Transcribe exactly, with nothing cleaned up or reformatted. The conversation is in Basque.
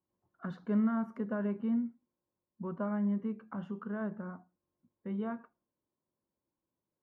Azken nahasketarekin, bota gainetik azukrea eta pellak